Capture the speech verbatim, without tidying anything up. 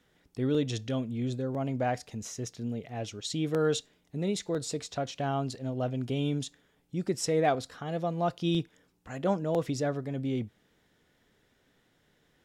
They really just don't use their running backs consistently as receivers. And then he scored six touchdowns in eleven games. You could say that was kind of unlucky, but I don't know if he's ever going to be a